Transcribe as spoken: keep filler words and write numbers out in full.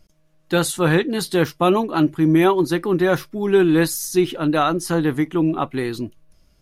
Das Verhältnis der Spannung an Primär- und Sekundärspule lässt sich an der Anzahl der Wicklungen ablesen.